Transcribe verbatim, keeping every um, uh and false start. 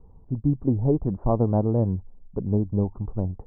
He deeply hated Father Madeleine, but made no complaint.